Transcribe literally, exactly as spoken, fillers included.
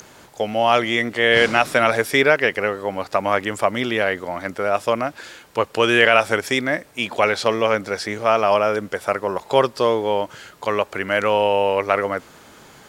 Como alguien que nace en Algeciras, que creo que como estamos aquí en familia y con gente de la zona, pues puede llegar a hacer cine, y cuáles son los entresijos a la hora de empezar con los cortos o con los primeros largometrajes.